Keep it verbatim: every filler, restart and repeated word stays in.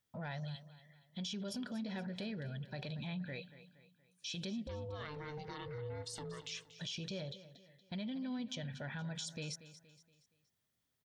Riley, and she wasn't going to have her day ruined by getting angry. She didn't know why Riley got on her nerves so much, but she did, and it annoyed Jennifer how much space